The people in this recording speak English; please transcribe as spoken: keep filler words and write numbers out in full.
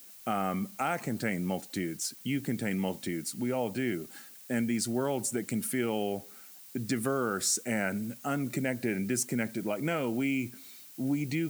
Um, I contain multitudes. You contain multitudes. We all do. And these worlds that can feel diverse and unconnected and disconnected, like, no, we we do